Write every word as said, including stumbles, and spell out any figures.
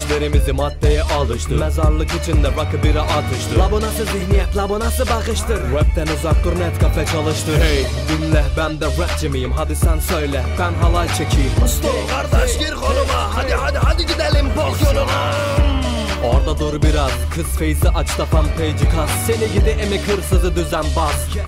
Derimizi maddeye alıştı. Mezarlık içinde rakı biri atıştı. La bu nasıl zihniyet, la bu nasıl bakıştır? Rapten uzak dur, net kafe çalıştır. Hey dinle, ben de rapçi miyim? Hadi sen söyle, ben halay çekeyim. Mustafa kardeş gir koluma, hadi hadi hadi gidelim bok yoluna. Orada dur biraz, kız face'i aç da fanpage'i kas. Seni gidi emik hırsızı düzenbaz.